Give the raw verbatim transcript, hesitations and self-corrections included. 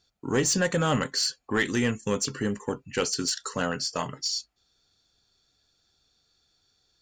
Race and economics greatly influenced Supreme Court Justice Clarence Thomas.